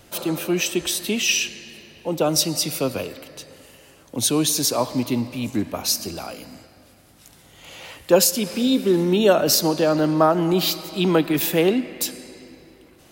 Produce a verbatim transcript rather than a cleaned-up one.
auf dem Frühstückstisch und dann sind sie verwelkt. Und so ist es auch mit den Bibelbasteleien. Dass die Bibel mir als moderner Mann nicht immer gefällt,